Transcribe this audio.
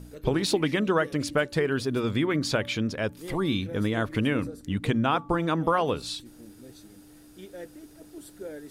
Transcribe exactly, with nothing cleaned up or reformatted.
Police will begin directing spectators into the viewing sections at three in the afternoon. You cannot bring umbrellas.